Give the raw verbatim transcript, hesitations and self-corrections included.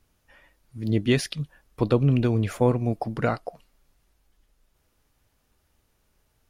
w niebieskim, podobnym do uniformu kubraku.